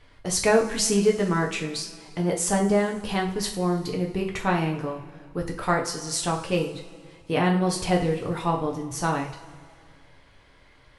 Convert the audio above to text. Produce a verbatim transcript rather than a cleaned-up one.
A scout preceded the marchers, and at sundown camp was formed in a big triangle, with the carts as a stockade, the animals tethered or hobbled inside.